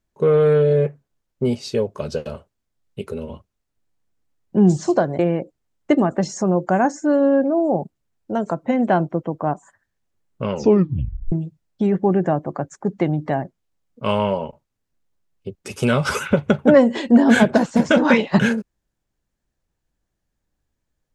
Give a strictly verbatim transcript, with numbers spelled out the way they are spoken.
これにしようか、じゃあ、行くのは。うん、そうだね。で、でも私、そのガラスの、なんかペンダントとか、うん。そういうキーホルダーとか作ってみたい。ああ、的な。 ね、な、またさ、そうや。